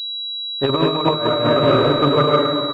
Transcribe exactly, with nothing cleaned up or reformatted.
ଏବଂ